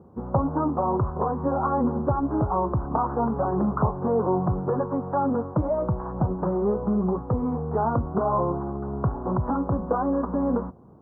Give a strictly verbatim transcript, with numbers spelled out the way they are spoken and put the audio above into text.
Unterm Baum rollte eine Sandel auf, mach an deinem Kopf herum. Wenn es nicht anders geht, dann drehe die Musik ganz laut und tanze deine Seele.